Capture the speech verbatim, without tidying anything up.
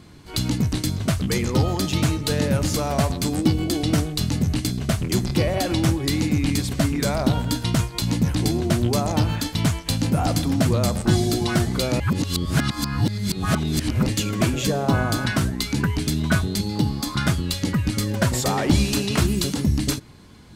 Bem longe dessa dor, eu quero respirar o ar da tua boca, te beijar, sair